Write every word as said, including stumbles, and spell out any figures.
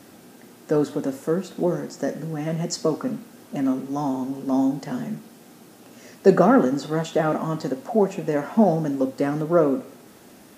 Those were the first words that Luann had spoken in a long, long time. The Garlands rushed out onto the porch of their home and looked down the road.